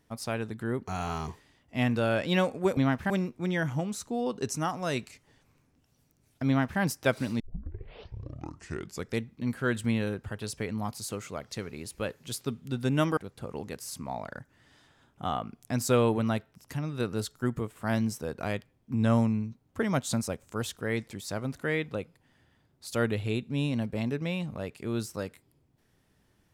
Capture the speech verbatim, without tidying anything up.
outside of the group. Oh. And, uh, you know, when, my, when, when you're homeschooled, it's not like, I mean, my parents definitely kids. Like, they encouraged me to participate in lots of social activities, but just the, the, the number of total gets smaller. Um, and so when, like, kind of the, this group of friends that I had known pretty much since, like, first grade through seventh grade, like, started to hate me and abandoned me, like, it was, like,